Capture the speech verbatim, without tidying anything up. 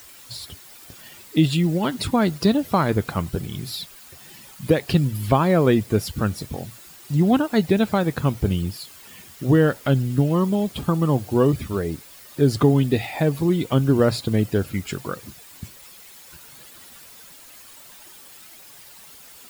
is you want to identify the companies that can violate this principle. You want to identify the companies where a normal terminal growth rate is going to heavily underestimate their future growth.